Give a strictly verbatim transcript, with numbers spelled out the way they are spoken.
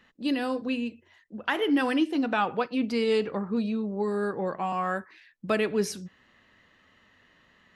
you know, we, I didn't know anything about what you did or who you were or are, but it was